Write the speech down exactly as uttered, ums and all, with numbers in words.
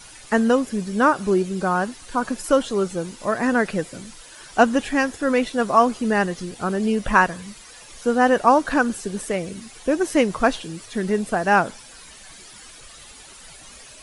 And those who do not believe in God talk of socialism or anarchism, of the transformation of all humanity on a new pattern, so that it all comes to the same. They're the same questions turned inside out.